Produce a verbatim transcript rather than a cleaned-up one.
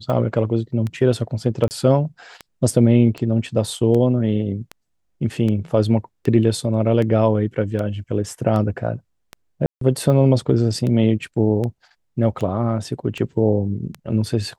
sabe? Aquela coisa que não tira a sua concentração, mas também que não te dá sono e, enfim, faz uma trilha sonora legal aí pra viagem pela estrada, cara. Aí eu vou adicionando umas coisas assim, meio tipo neoclássico, tipo, eu não sei se